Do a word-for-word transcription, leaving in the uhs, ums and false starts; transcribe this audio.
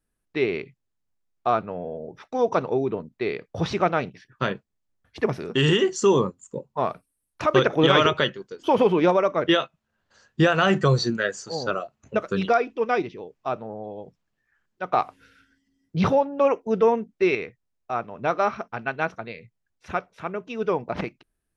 で、あの、福岡のおうどんってコシがないんですよ。はい。知ってます？えー、そうなんですか？はい。食べたことない。柔らかいってことですか？そうそうそう、柔らかい。いや、いや、ないかもしれないです。そしたら。なんか意外とないでしょ。あの、なんか、日本のうどんって、あの、長、あ、な、なんすかね、さ、さぬきうどんが